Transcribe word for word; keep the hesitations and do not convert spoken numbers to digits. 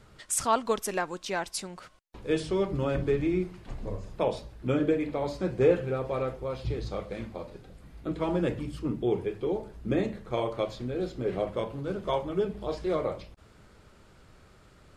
Սխալ գործելավոճի արդյունք։ Այսօր նոյեմբերի տասը, նոյեմբերի տասը դեռ հրապարակված չէ սարքային փաթեթը։ Ընդամենը հիսուն օր հետո մենք քաղաքացիներս, մեր հարկատուները կանգնելու են փաստի առաջ։